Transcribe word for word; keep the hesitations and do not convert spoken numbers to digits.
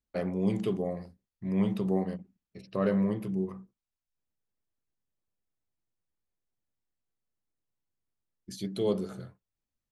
É muito bom. Muito bom mesmo. A história é muito boa. Assisti todas, cara.